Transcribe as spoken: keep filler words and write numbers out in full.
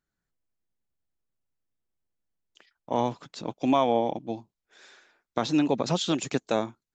어, 그쵸. 고마워. 뭐, 맛있는 거 사주면 좋겠다.